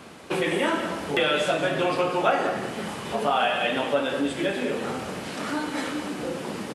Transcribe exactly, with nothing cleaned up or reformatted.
Féminin, euh, ça peut être dangereux pour elle. Enfin, elles n'ont pas notre musculature.